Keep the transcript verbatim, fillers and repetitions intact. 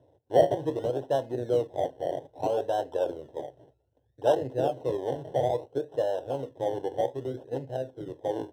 Welcome to the Never Stop Getting Better podcast, powered by Guardian Talk. Guardian Talk is a one-stop, fit-style helmet cover that offers impact to the color